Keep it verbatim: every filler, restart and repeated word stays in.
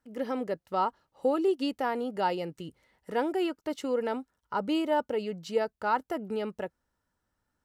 गृहं गत्वा होली गीतानि गायन्ति, रङ्गयुक्तचूर्णम्, अबीर प्रयुज्य कार्तज्ञ्यं प्रक्